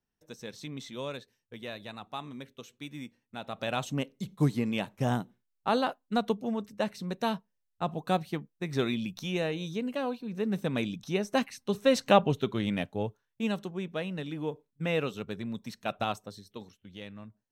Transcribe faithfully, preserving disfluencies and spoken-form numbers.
τέσσερις και μισή ώρες για, για να πάμε μέχρι το σπίτι να τα περάσουμε οικογενειακά. Αλλά να το πούμε ότι εντάξει, μετά από κάποια, δεν ξέρω, ηλικία ή γενικά, όχι, δεν είναι θέμα ηλικίας, εντάξει, το θες κάπως το οικογενειακό. Είναι αυτό που είπα, είναι λίγο μέρος, ρε παιδί μου, της κατάστασης των Χριστουγέννων.